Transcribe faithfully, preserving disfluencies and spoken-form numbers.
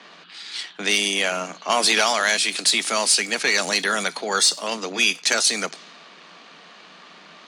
The uh, Aussie dollar, as you can see, fell significantly during the course of the week, testing the